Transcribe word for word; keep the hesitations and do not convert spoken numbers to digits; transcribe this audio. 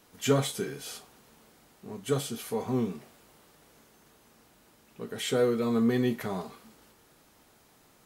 justice. Well, justice for whom? Like I showed on the Minicon.